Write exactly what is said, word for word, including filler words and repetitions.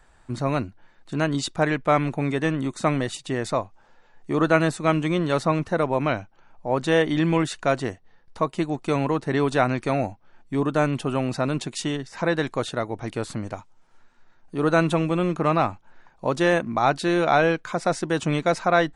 삼성은 지난 이십팔일 밤 공개된 육성 메시지에서 요르단에 수감 중인 여성 테러범을 어제 일몰시까지 터키 국경으로 데려오지 않을 경우 요르단 조종사는 즉시 살해될 것이라고 밝혔습니다. 요르단 정부는 그러나 어제 마즈 알 카사스베 중위가 살아있